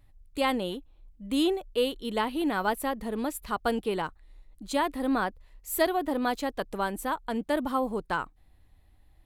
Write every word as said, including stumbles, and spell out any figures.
त्याने दीन ए इलाही नावाचा धर्म स्थापन केला, ज्या धर्मात सर्व धर्माच्या तत्त्वांचा अंतर्भाव होता.